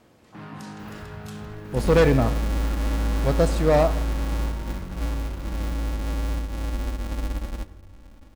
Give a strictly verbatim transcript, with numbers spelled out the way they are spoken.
恐れるな、私は